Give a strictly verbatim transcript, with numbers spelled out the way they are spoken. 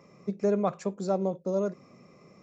Bak çok güzel noktalara